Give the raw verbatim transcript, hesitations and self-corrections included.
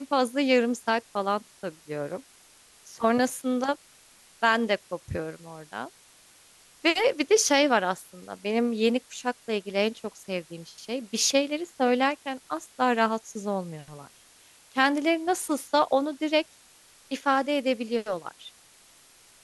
fazla yarım saat falan tutabiliyorum. Sonrasında ben de kopuyorum oradan. Ve bir de şey var aslında. Benim yeni kuşakla ilgili en çok sevdiğim şey bir şeyleri söylerken asla rahatsız olmuyorlar. Kendileri nasılsa onu direkt ifade edebiliyorlar.